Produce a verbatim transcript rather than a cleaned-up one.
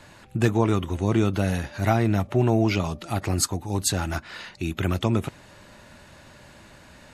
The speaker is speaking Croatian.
De Gaulle je odgovorio da je Rajna puno uža od Atlantskog oceana i prema tome